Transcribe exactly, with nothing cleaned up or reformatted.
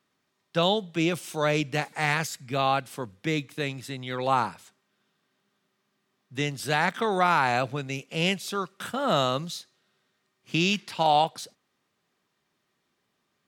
Don't be afraid to ask God for big things in your life. Then Zechariah, when the answer comes, he talks